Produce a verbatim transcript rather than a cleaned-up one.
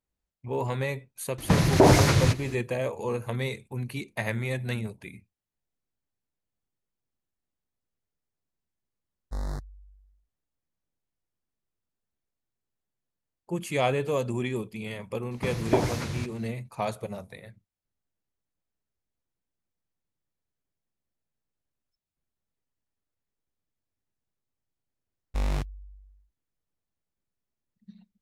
वो हमें सबसे खूबसूरत पल भी देता है और हमें उनकी अहमियत नहीं होती। कुछ यादें तो अधूरी होती हैं, पर उनके अधूरेपन ही उन्हें खास बनाते हैं।